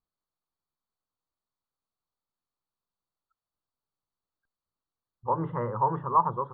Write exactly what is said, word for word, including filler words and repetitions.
هو مش هي... هو مش هيلاحظ اصلا.